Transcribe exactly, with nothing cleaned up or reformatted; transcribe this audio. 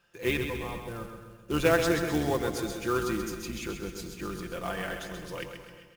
eight of them out there. There's actually a cool one that says Jersey. It's a t-shirt that says Jersey that I actually was like,